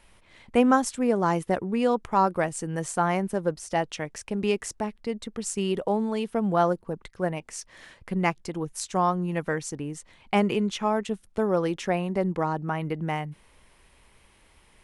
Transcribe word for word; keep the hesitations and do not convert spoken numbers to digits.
They must realize that real progress in the science of obstetrics can be expected to proceed only from well-equipped clinics, connected with strong universities, and in charge of thoroughly trained and broad-minded men.